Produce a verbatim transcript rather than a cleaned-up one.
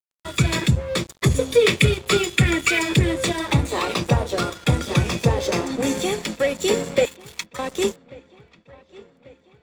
Anti-fragile, anti-fragile, break it, break it, break it.